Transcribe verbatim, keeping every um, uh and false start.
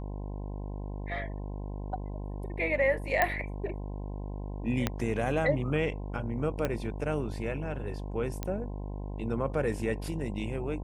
Qué Grecia. Literal, a mí me, a mí me apareció traducida la respuesta y no me aparecía China. Y dije, güey,